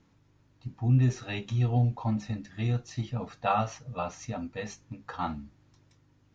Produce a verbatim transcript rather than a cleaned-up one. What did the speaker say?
Die Bundesregierung konzentriert sich auf das, was sie am besten kann.